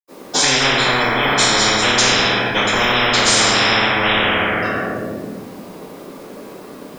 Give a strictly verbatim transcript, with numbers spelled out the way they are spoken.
Stephen Karl Marx was invented, the product of some higher writer.